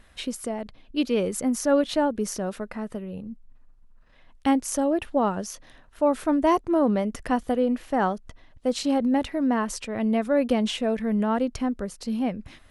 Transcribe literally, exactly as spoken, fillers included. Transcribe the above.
she said. "It is, and so it shall be so for Catherine." And so it was, for from that moment Catherine felt that she had met her master and never again showed her naughty tempers to him,